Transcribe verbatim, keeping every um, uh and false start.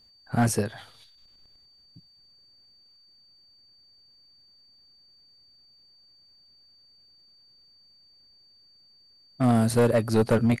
हाँ सर। हाँ sir, exothermic